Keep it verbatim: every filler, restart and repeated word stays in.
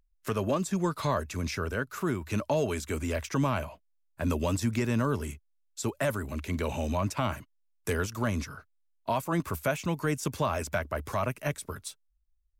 For the ones who work hard to ensure their crew can always go the extra mile, and the ones who get in early so everyone can go home on time, there's Grainger, offering professional-grade supplies backed by product experts